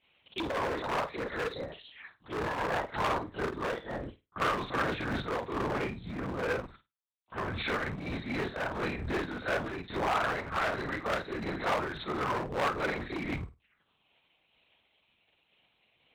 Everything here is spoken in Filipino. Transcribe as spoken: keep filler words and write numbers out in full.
You always walk your vision. Do all that calm, good living. Grow treasures over the way you live. From ensuring easy assembly and disassembly to hiring highly requested new coders for the reward-winning feeding.